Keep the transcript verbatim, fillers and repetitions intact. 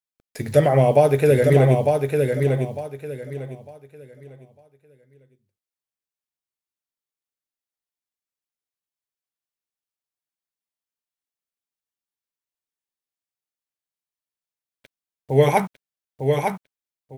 تجتمع مع بعض كده جميله مع جدا. بعض كده جميله جدا مع بعض كده جميله جدا مع بعض كده جميله جدا. هو لحد هو لحد